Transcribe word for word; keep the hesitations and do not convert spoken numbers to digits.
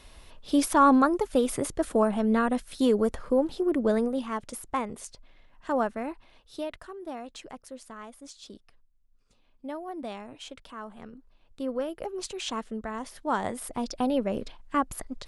He saw among the faces before him not a few with whom he would willingly have dispensed. However, he had come there to exercise his cheek. No one there should cow him. The wig of Mister Chaffanbrass was, at any rate, absent.